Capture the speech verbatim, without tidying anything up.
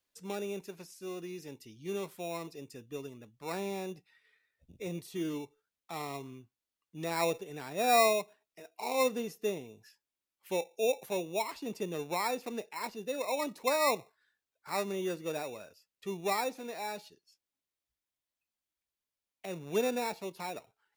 money into facilities, into uniforms, into building the brand, into um, now with the N I L, and all of these things. For for Washington to rise from the ashes, they were oh and twelve, however many years ago that was, to rise from the ashes and win a national title